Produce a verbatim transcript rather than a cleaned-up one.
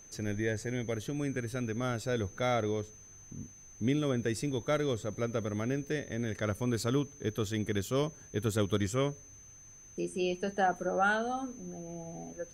En el día de ayer me pareció muy interesante, más allá de los cargos, mil noventa y cinco cargos a planta permanente en el escalafón de salud. ¿Esto se ingresó? ¿Esto se autorizó? Sí, sí, esto está aprobado. Eh,